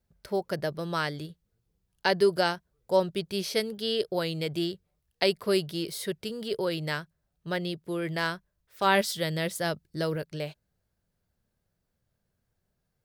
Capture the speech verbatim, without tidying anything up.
ꯊꯣꯛꯀꯗꯕ ꯃꯥꯜꯂꯤ, ꯑꯗꯨꯒ ꯀꯣꯝꯄꯤꯇꯤꯁꯟꯒꯤ ꯑꯣꯏꯅꯗꯤ ꯑꯩꯈꯣꯏꯒꯤ ꯁꯨꯇꯤꯡꯒꯤ ꯑꯣꯏꯅ ꯃꯅꯤꯄꯨꯔꯅ ꯐꯥꯔꯁ ꯔꯅꯔꯁ ꯑꯞ ꯂꯧꯔꯛꯂꯦ꯫